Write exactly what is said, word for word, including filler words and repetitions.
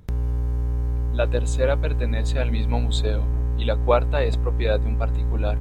La tercera pertenece al mismo museo, y la cuarta es propiedad de un particular.